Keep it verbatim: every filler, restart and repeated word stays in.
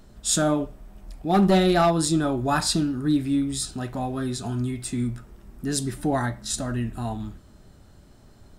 So one day I was, you know, watching reviews like always on YouTube. This is before I started um